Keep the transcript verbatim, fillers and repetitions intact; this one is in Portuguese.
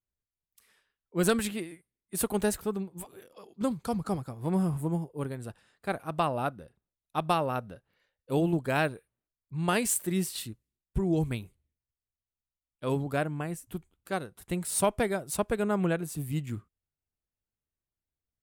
O exame de que... Isso acontece com todo mundo... Não, calma, calma, calma. Vamos, vamos organizar. Cara, a balada... A balada é o lugar mais triste pro homem. É o lugar mais... Tu, cara, tu tem que só pegar... Só pegando a mulher desse vídeo...